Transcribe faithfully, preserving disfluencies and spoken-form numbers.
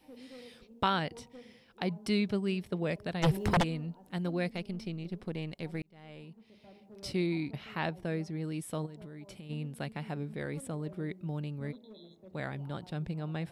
But I do believe the work that I have put in and the work I continue to put in every day to have those really solid routines. Like I have a very solid morning routine where I'm not jumping on my